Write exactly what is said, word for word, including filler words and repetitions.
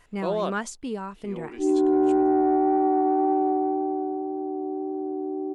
Now I must be off and dressed.